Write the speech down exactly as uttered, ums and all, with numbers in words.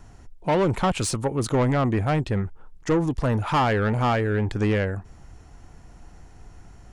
All unconscious of what was going on behind him, drove the plane higher and higher into the air.